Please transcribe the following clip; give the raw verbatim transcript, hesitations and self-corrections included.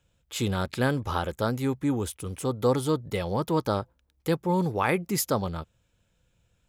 चीनांतल्यान भारतांत येवपी वस्तूंचो दर्जो देंवत वता तें पळोवन वायट दिसता मनाक.